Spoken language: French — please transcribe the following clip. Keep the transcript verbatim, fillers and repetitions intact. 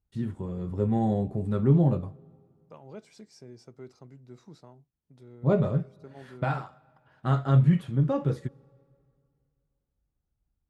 vivre euh, vraiment convenablement là-bas. Bah, en vrai, tu sais que c'est, ça peut être un but de fou, ça, hein, Ouais, bah de ouais. justement de. Bah, un, un but, même pas, parce que